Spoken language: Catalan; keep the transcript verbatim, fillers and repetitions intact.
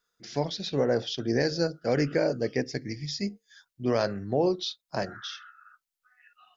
Força sobre la solidesa teòrica d'aquest sacrifici durant molts anys.